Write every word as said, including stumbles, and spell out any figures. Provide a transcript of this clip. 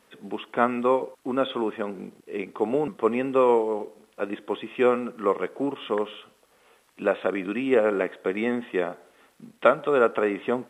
buscando una solución en común, poniendo a disposición los recursos, la sabiduría, la experiencia, tanto de la tradición